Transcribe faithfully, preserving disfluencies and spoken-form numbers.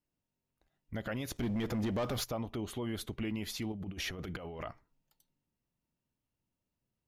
Наконец, предметом дебатов станут и условия вступления в силу будущего договора.